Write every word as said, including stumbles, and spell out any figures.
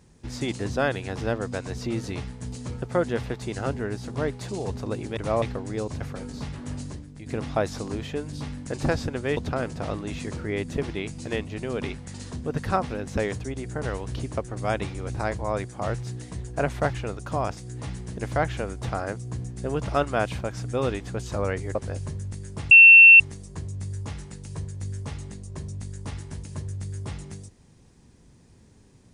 See, designing has never been this easy. The Project fifteen hundred is the right tool to let you develop a real difference. You can apply solutions and test innovation time to unleash your creativity and ingenuity with the confidence that your three D printer will keep up providing you with high-quality parts at a fraction of the cost, in a fraction of the time, and with unmatched flexibility to accelerate your development.